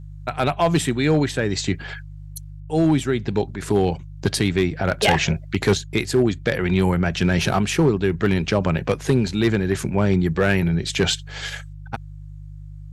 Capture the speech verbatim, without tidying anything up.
and obviously we always say this to you, always read the book before the T V adaptation, yeah. because it's always better in your imagination. I'm sure he'll do a brilliant job on it, but things live in a different way in your brain, and it's just